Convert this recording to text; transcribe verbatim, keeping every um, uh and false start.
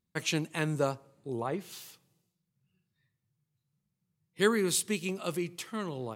resurrection and the life. Here he was speaking of eternal life.